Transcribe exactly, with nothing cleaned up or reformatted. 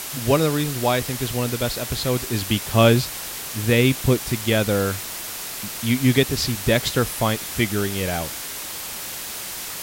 one of the reasons why I think this is one of the best episodes is because they put together, you, you get to see Dexter fi- figuring it out.